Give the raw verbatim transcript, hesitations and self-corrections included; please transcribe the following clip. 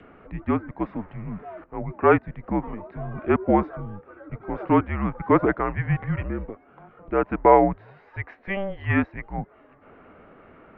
they just because of the road. And we cried to the government to help us to reconstruct the road, because I can vividly remember that about sixteen years ago,